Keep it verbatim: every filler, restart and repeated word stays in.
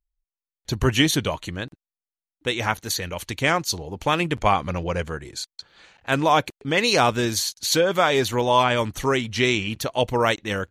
to produce a document that you have to send off to council or the planning department or whatever it is. And like many others, surveyors rely on three G to operate their